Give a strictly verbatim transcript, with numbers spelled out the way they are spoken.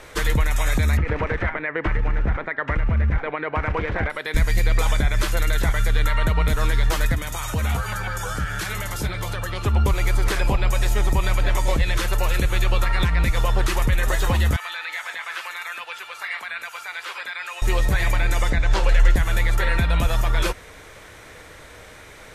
Really wanna point it, then I hit it with a trap, and everybody wanna stop it like a runner for the cop. They wonder why the boy is shut up, but they never hit the block without a person on the chopper, cause you never know what the niggas wanna come and pop without. ninety-nine percent of go stereo, typical niggas is typical, never dispensable, never difficult, inadmissible individuals. I can like a nigga, but put you up in a ritual. You're babbling and yapping, yapping, doing. I don't know what you was saying, but I know it sounded stupid. I don't know if you was playing, but I know I got to prove it every time a nigga spit another motherfucker loop.